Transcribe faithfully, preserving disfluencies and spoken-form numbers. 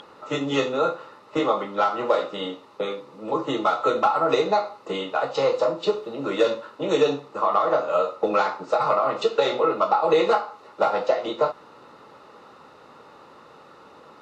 Thiên nhiên nữa, khi mà mình làm như vậy thì mỗi khi mà cơn bão nó đến đó thì đã che chắn trước cho những người dân. Những người dân họ nói rằng ở cùng làng cùng xã họ nói là trước đây mỗi lần mà bão đến đó là phải chạy đi các